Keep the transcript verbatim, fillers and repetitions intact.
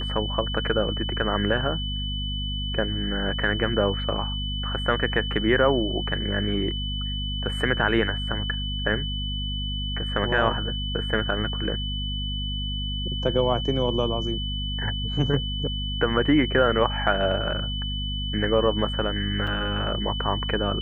صلصة وخلطة كده والدتي كان عاملاها. كان كانت جامدة أوي بصراحة. السمكة كانت كبيرة وكان يعني تسمت علينا السمكة، فاهم؟ كانت سمكة واو، واحدة تسمت علينا كلنا. انت جوعتني والله العظيم. طب ما تيجي كده نروح آه، نجرب مثلا آه، مطعم كده